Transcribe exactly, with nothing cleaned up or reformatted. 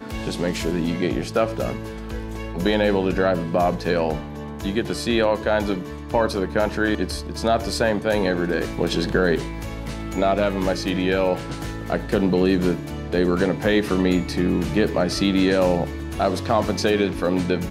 Just make sure that you get your stuff done. Being able to drive a bobtail, you get to see all kinds of parts of the country. It's, it's not the same thing every day, which is great. Not having my C D L, I couldn't believe that they were going to pay for me to get my C D L. I was compensated from the